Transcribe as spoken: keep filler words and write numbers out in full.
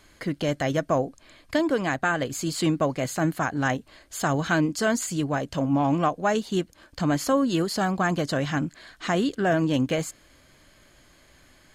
決嘅第一步。根據艾巴尼斯宣布嘅新法例，仇恨將視為同網絡威脅同埋騷擾相關嘅罪行，喺量刑嘅